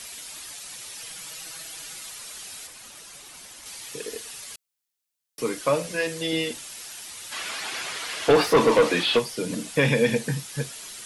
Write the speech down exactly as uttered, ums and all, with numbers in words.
それ完全にホストとかと一緒っすよね。